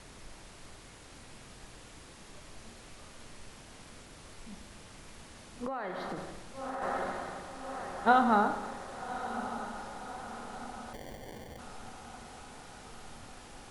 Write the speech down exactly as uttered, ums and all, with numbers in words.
Gosto. Aham.